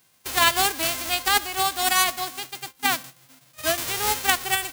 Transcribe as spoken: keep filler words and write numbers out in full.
जालोर भेजने का विरोध हो रहा है। दोषी चिकित्सक झुंझुनू प्रकरण